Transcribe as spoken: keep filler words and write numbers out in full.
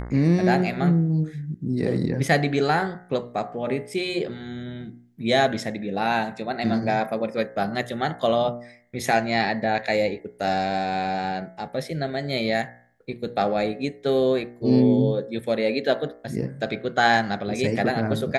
Kadang emang Hmm, iya iya. bisa dibilang klub favorit sih, mm, ya bisa dibilang. Cuman emang gak Hmm. favorit banget. Cuman kalau misalnya ada kayak ikutan apa sih namanya ya, ikut pawai gitu, ikut Hmm, euforia gitu, aku pasti iya. tetap ikutan. Apalagi Bisa kadang aku ikutan. suka